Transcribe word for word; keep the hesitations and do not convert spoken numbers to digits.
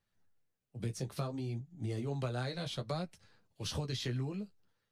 או בעצם כבר מ- מהיום בלילה, שבת, ראש חודש אלול,